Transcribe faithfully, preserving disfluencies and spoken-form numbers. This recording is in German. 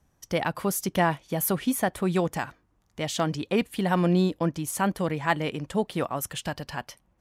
Der Akustiker Yasuhisa Toyota, der schon die Elbphilharmonie und die Suntory-Halle in Tokio ausgestattet hat.